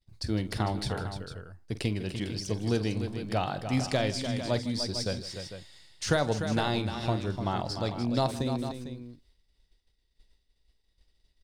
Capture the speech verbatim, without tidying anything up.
to encounter the King of the Jews, the living God. These guys, like you said, traveled nine hundred miles, like nothing